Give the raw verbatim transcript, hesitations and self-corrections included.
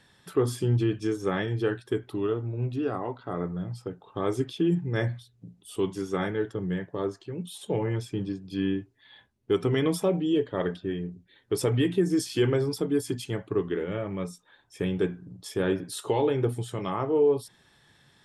Centro, assim, de design, de arquitetura mundial, cara, né? Isso é quase que, né? Sou designer também, é quase que um sonho, assim, de, de... Eu também não sabia, cara, que... Eu sabia que existia, mas não sabia se tinha programas, se ainda... se a escola ainda funcionava ou